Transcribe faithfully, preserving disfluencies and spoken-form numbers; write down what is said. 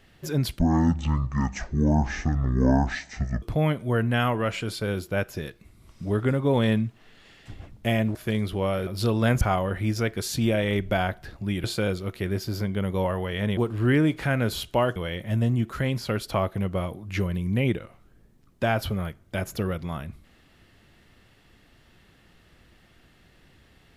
and spreads and gets worse and worse to the point where now Russia says, that's it. We're going to go in. And things was Zelensky power. He's like a C I A-backed leader. Says, okay, this isn't going to go our way anyway. What really kind of sparked away, and then Ukraine starts talking about joining NATO. That's when, like, that's the red line.